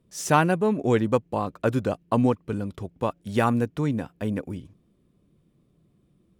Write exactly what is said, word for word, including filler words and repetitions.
ꯁꯥꯟꯅꯕꯝ ꯑꯣꯏꯔꯤꯕ ꯄꯥꯔꯛ ꯑꯗꯨꯗ ꯑꯃꯣꯠꯄ ꯂꯪꯊꯣꯛꯄ ꯌꯥꯝꯅ ꯇꯣꯏꯅ ꯑꯩꯅ ꯎꯏ꯫